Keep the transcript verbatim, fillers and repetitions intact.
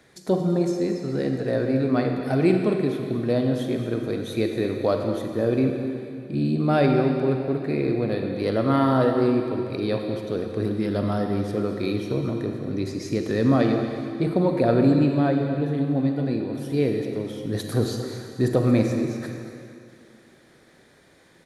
Estos meses, o sea, entre abril y mayo, abril porque su cumpleaños siempre fue el siete del cuatro, el siete de abril, y mayo pues porque, bueno, el Día de la Madre, y porque ella justo después del Día de la Madre hizo lo que hizo, ¿no? Que fue un diecisiete de mayo, y es como que abril y mayo, incluso en un momento me divorcié de estos, de estos, de estos meses.